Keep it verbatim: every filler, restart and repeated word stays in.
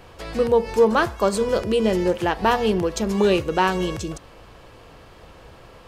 mười một Pro Max có dung lượng pin lần lượt là ba nghìn một trăm mười và ba nghìn chín trăm